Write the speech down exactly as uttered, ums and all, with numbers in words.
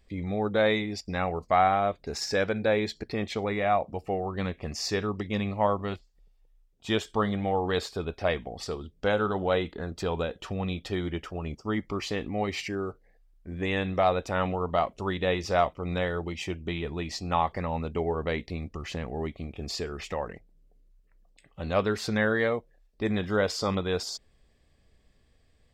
few more days. Now we're five to seven days potentially out before we're going to consider beginning harvest, just bringing more risk to the table. So it's better to wait until that twenty-two to twenty-three percent moisture. Then by the time we're about three days out from there, we should be at least knocking on the door of eighteen percent where we can consider starting. Another scenario, didn't address some of this